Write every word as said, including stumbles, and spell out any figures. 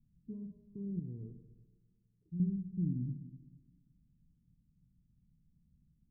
soft framework Q C